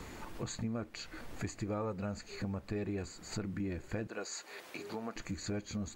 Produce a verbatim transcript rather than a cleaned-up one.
Osnivač Festivala dramskih amaterija Srbije Fedras i glumačkih svečanosti